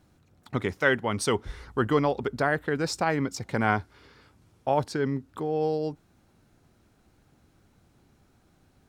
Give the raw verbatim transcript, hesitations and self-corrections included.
Okay, third one. So we're going a little bit darker this time. It's a kind of autumn gold.